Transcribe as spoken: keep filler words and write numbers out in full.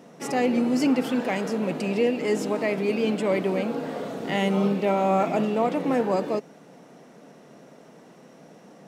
Style using different kinds of material is what I really enjoy doing, and uh, a lot of my work